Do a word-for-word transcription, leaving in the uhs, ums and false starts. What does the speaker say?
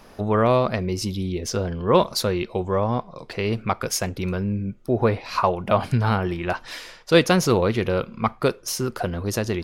overall M A C D 也是很弱，所以 overall OK market sentiment 不会好到那里了，所以暂时我会觉得 market 是可能会在这里